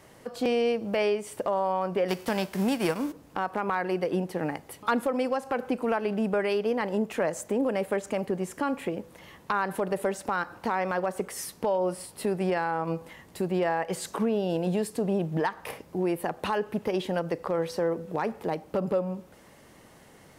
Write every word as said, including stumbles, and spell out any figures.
Based on the electronic medium, uh, primarily the internet. And for me it was particularly liberating and interesting when I first came to this country. And for the first time I was exposed to the, um, to the uh, screen. It used to be black with a palpitation of the cursor, white, like pum pum.